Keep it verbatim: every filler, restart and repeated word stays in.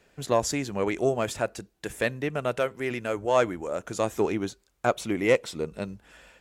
last season where we almost had to defend him, and I don't really know why we were, because I thought he was absolutely excellent. And